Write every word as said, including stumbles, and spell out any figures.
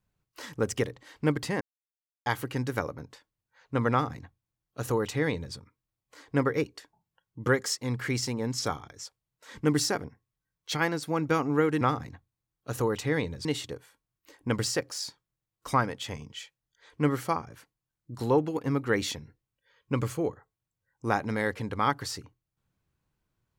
Let's get it. Number ten, African development. Number nine, authoritarianism. Number eight, BRICS increasing in size. Number seven, China's One Belt and Road. Nine, authoritarianism initiative. Number six, climate change. Number five, global immigration. Number four, Latin American democracy.